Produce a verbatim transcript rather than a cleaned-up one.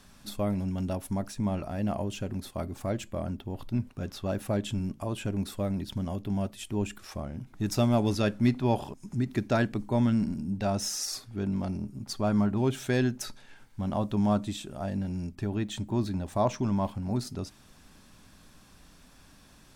Und man darf maximal eine Ausscheidungsfrage falsch beantworten. Bei zwei falschen Ausscheidungsfragen ist man automatisch durchgefallen. Jetzt haben wir aber seit Mittwoch mitgeteilt bekommen, dass, wenn man zweimal durchfällt, man automatisch einen theoretischen Kurs in der Fahrschule machen muss. Das